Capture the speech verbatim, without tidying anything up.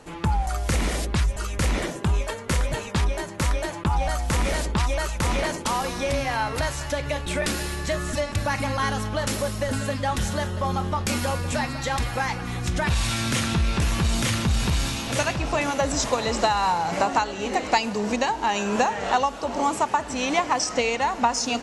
Take a trip, just sit back and light a split with this and don't slip on a funky dope track, jump back, strap. Essa daqui foi uma das escolhas da, da Thalita, que está em dúvida ainda. Ela optou por uma sapatilha rasteira, baixinha,